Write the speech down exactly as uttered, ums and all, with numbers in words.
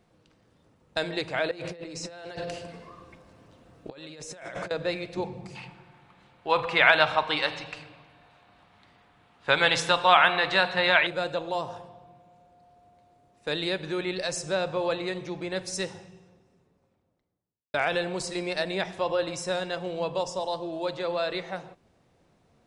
أملك عليك لسانك وليسعك بيتك وابكي على خطيئتك. فمن استطاع النجاة يا عباد الله فليبذل الأسباب ولينجو بنفسه. فعلى المسلم أن يحفظ لسانه وبصره وجوارحه